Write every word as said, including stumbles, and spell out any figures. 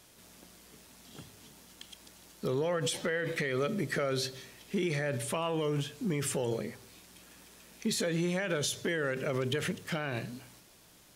The Lord spared Caleb because he had followed me fully. He said he had a spirit of a different kind.